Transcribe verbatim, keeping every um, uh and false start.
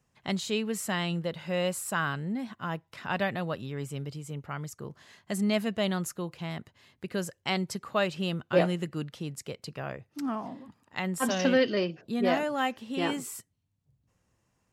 And she was saying that her son, I, I don't know what year he's in, but he's in primary school, has never been on school camp because, and to quote him, yep. only the good kids get to go. Oh, and so, absolutely. You know, yeah. like his,